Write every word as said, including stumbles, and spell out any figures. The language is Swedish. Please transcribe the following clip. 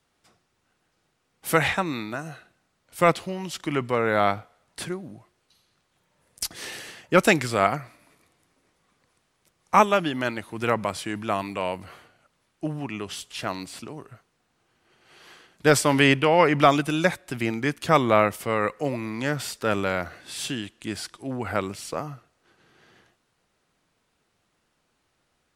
För henne. För att hon skulle börja tro. Jag tänker så här. Alla vi människor drabbas ju ibland av olustkänslor. Det som vi idag ibland lite lättvindigt kallar för ångest eller psykisk ohälsa.